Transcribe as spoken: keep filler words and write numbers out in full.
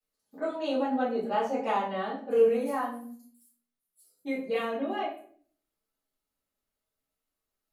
พรุ่งนี้วันวันหยุดราชการนะรู้หรือยังหยุดยาวด้วย